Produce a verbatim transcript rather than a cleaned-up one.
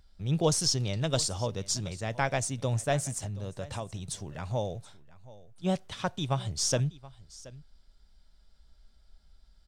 民国四十年那个时候的志美斋大概是一栋三十层的的套地处，然后因为它地方很深，